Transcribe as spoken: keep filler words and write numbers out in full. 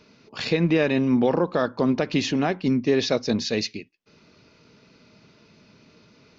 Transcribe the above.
Jendearen borroka kontakizunak interesatzen zaizkit.